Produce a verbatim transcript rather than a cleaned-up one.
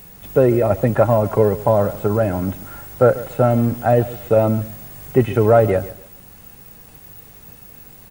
to be, I think, a hardcore of pirates around, but um, as um, digital radio.